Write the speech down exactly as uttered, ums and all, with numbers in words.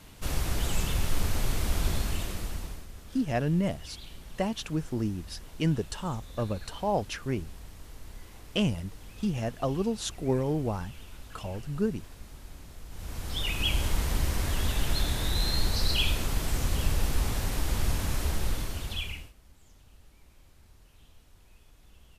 He had a nest, thatched with leaves, in the top of a tall tree. And he had a little squirrel wife called Goody.